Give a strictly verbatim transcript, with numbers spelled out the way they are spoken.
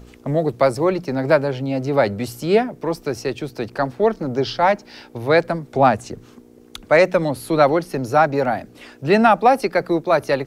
могут позволить иногда даже не одевать бюстье, просто себя чувствовать комфортно, дышать в этом платье. Поэтому с удовольствием забираем. Длина платья, как и у платья